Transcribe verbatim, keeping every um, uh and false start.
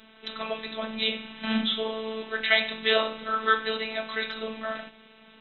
come up with one game. So we're trying to build, or we're building a curriculum or